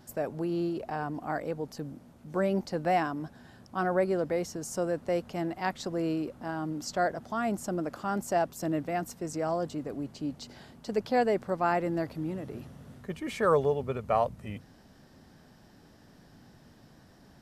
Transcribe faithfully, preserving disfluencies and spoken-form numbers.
that we um, are able to bring to them on a regular basis so that they can actually um, start applying some of the concepts and advanced physiology that we teach to the care they provide in their community. Could you share a little bit about the